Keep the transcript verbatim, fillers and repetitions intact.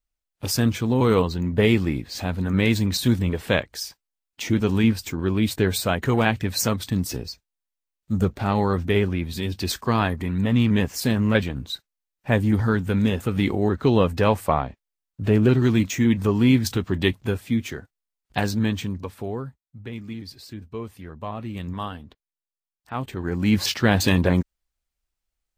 Essential oils and bay leaves have an amazing soothing effects. Chew the leaves to release their psychoactive substances. The power of bay leaves is described in many myths and legends. Have you heard the myth of the Oracle of Delphi? They literally chewed the leaves to predict the future. As mentioned before, bay leaves soothe both your body and mind. How to relieve stress and anxiety.